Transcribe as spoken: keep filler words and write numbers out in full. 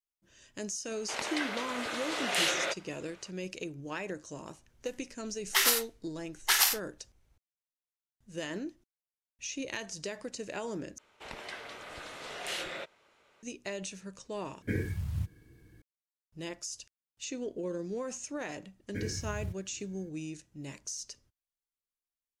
and sews two long woven pieces together to make a wider cloth that becomes a full-length skirt. Then, she adds decorative elements to the edge of her cloth. Next, she will order more thread and decide what she will weave next.